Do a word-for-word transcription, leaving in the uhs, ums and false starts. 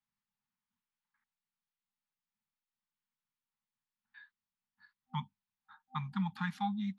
あ、あの、でも体操着